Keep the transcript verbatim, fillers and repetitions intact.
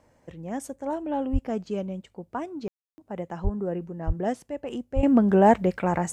Akhirnya, setelah melalui kajian yang cukup panjang, pada tahun dua ribu enam belas P P I P menggelar deklarasi